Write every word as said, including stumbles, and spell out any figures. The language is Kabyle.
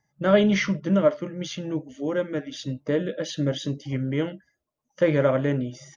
neɣ ayen icudden ɣer tulmisin n ugbur ama d isental, asemres n tgemmi tagraɣlanit.